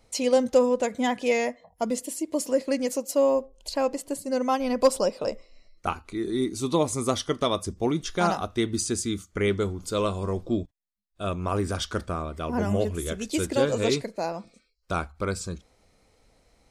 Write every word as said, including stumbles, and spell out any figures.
cílem toho tak nějak je, abyste si poslechli něco, co třeba byste si normálně neposlechli. Tak, sú to vlastne zaškrtávacie políčka ano. A tie by ste si v priebehu celého roku uh, mali zaškrtávať, alebo ano, mohli, ak chcete. Hej. Tak, presne.